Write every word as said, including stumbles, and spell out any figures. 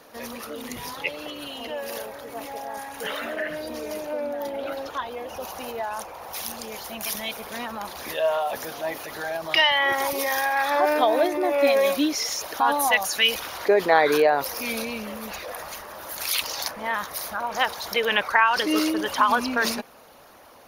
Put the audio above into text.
Hiya, Sophia. You're saying good night to Grandma. Yeah, good night to Grandma. Good night. How tall is Nathaniel? He's tall. About six feet. Good night, yeah. Yeah, all I have to do in a crowd is look for the tallest person.